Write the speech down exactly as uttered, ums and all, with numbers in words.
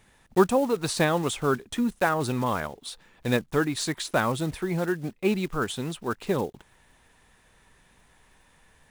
We're told that the sound was heard two thousand miles and that thirty-six thousand three hundred eighty persons were killed.